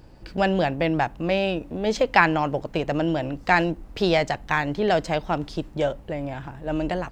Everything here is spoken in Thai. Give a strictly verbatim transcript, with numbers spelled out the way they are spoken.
มันเหมือนเป็นแบบไม่ไม่ใช่การนอนปกติแต่มันเหมือนการเพลียจากการที่เราใช้ความคิดเยอะอะไรเงี้ยค่ะแล้วมันก็หลับ